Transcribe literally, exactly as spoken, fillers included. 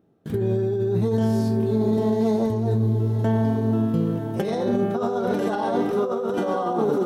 Through his skin, in part I put all